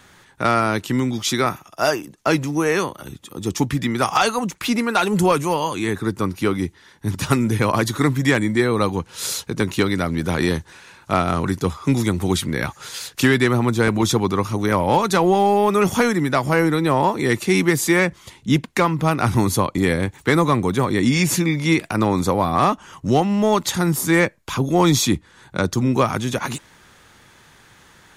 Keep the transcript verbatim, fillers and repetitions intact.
아, 김윤국 씨가, 아이, 아이, 누구예요? 아, 저, 저, 조 피디입니다. 아이, 그럼 피디면 나 좀 도와줘. 예, 그랬던 기억이 나는데요. 아, 저 그런 피디 아닌데요. 라고 했던 기억이 납니다. 예. 아, 우리 또 흥국영 보고 싶네요. 기회 되면 한번 저희 모셔보도록 하고요. 자, 오늘 화요일입니다. 화요일은요, 예, 케이비에스의 입간판 아나운서, 예, 배너 광고죠. 예, 이슬기 아나운서와 원모 찬스의 박원 씨 두 분과 아주 아기,